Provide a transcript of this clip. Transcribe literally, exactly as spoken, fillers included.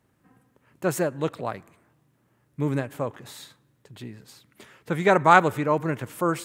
What does that look like? Moving that focus to Jesus. So if you got a Bible, if you'd open it to First